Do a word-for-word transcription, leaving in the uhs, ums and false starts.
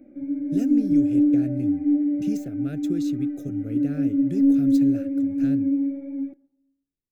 และมีอยู่เหตุการณ์หนึ่งที่สามารถช่วยชีวิตคนไว้ได้ด้วยความฉลาดของท่าน